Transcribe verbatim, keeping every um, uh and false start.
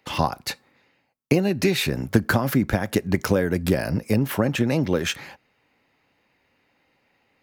hot. In addition, the coffee packet declared again, in French and English,